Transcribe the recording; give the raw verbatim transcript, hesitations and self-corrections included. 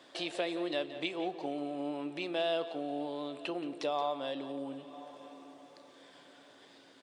فينبئكم بما كنتم تعملون